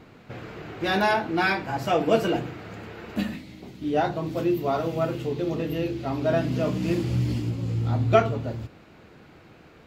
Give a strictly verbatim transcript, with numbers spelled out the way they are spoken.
त्यांना ना घासावंच लागेल की या कंपनीत वारंवार छोटे मोठे जे कामगारांच्या बाबतीत अपघात होतात